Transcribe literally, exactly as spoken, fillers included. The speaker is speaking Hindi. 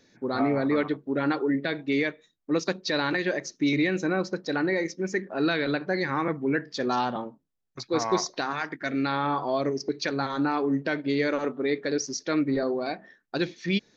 पुरानी हाँ वाली, और हाँ जो पुराना उल्टा गियर, मतलब उसका चलाने का जो एक्सपीरियंस है ना, उसका चलाने का एक्सपीरियंस एक अलग है, लगता है कि हाँ मैं बुलेट चला रहा हूँ। उसको इसको हाँ स्टार्ट करना और उसको चलाना, उल्टा गियर और ब्रेक का जो सिस्टम दिया हुआ है, और जो फील